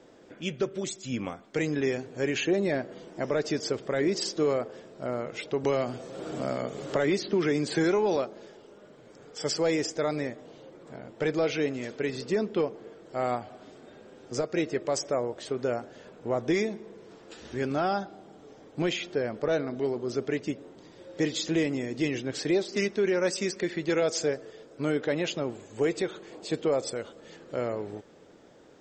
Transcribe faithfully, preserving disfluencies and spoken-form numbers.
и допустимо. Приняли решение обратиться в правительство, чтобы правительство уже инициировало со своей стороны предложение президенту о запрете поставок сюда воды, вина. Мы считаем, правильно было бы запретить перечисление денежных средств с территории Российской Федерации. Ну и, конечно, в этих ситуациях